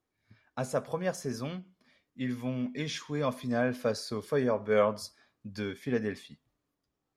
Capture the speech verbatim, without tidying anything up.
À sa première saison, ils vont échouer en finale face aux Firebirds de Philadelphie.